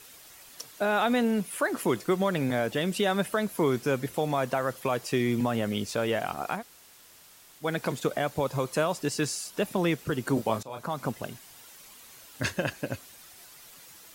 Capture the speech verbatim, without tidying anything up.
Uh, I'm in Frankfurt. Good morning, uh, James. Yeah, I'm in Frankfurt uh, before my direct flight to Miami. So yeah, I, when it comes to airport hotels, this is definitely a pretty good one. So I can't complain.